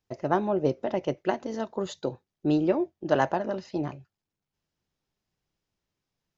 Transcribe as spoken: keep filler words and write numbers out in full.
El que va molt bé per aquest plat és el crostó, millor de la part del final.